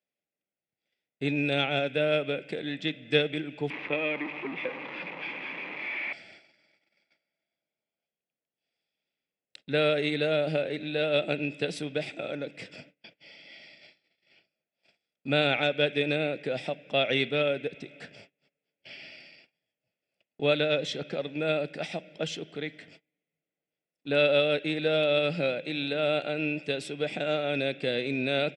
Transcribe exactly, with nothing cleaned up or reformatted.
إن عذابك الجد بالكفار ملحق. لا إله إلا أنت سبحانك ما عبدناك حق عبادتك ولا شكرناك حق شكرك. لا إله إلا أنت سبحانك إنا